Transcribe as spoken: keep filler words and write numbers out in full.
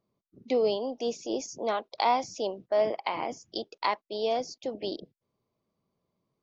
Doing this is not as simple as it appears to be.